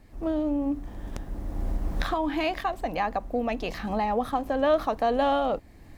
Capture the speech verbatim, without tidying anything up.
มึงเขาให้คำสัญญากับกูมากี่ครั้งแล้วว่าเขาจะเลิกเขาจะเลิก